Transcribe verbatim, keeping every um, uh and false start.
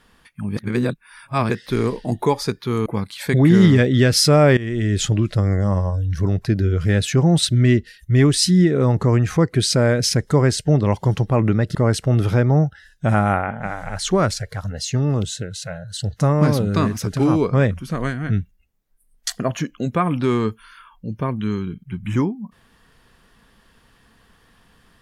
Et on verra ah, euh, encore cette euh, quoi qui fait oui, que oui, il y, y a ça et, et sans doute un, un, une volonté de réassurance, mais mais aussi euh, encore une fois que ça ça corresponde. Alors quand on parle de Maki, corresponde vraiment à, à, à soi, à sa carnation, sa, sa, son teint, ouais, son teint, euh, sa peau, ouais. tout ça, ouais, ouais. Mm. Alors tu, on parle de on parle de, de bio.